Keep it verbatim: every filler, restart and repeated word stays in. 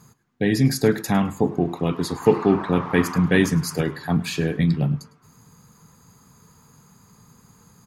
Basingstoke Town Football Club is a football club based in Basingstoke, Hampshire, England.